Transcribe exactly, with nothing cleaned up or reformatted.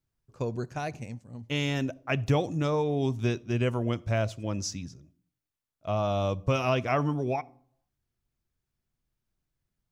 Cobra Kai came from. And I don't know that it ever went past one season. Uh, but like I remember wa-